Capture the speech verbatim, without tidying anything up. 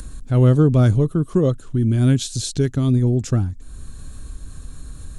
However, by hook or crook, we managed to stick on the old track.